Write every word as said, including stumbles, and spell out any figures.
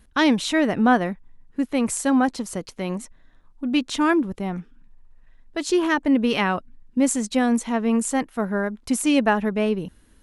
I am sure that Mother, who thinks so much of such things, would be charmed with him. But she happened to be out, Missus Jones having sent for her to see about her baby.